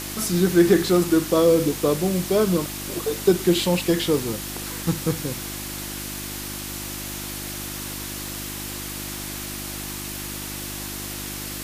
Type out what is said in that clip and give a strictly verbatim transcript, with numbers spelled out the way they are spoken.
si j'ai fait quelque chose de pas, de pas bon ou pas, mais peut-être que je change quelque chose. Ouais.